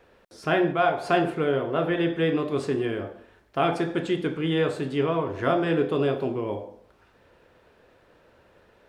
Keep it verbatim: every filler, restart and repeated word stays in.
Sainte Barbe, Sainte Fleur, lavez les plaies de notre Seigneur. Tant que cette petite prière se dira, jamais le tonnerre tombera.